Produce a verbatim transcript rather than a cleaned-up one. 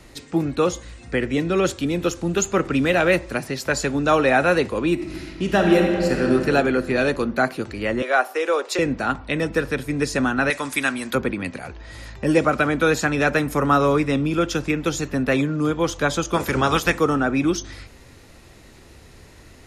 puntos, perdiendo los quinientos puntos por primera vez tras esta segunda oleada de COVID. Y también se reduce la velocidad de contagio, que ya llega a cero coma ochenta en el tercer fin de semana de confinamiento perimetral. El Departamento de Sanidad ha informado hoy de mil ochocientos setenta y uno nuevos casos confirmados de coronavirus